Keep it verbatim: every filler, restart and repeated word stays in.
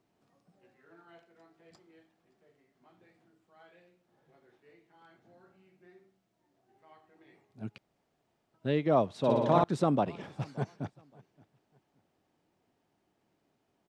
If you're interested on taking it, you take it Monday through Friday, whether daytime or evening, you talk to me. Okay. There you go. So, so talk to somebody. Talk to somebody.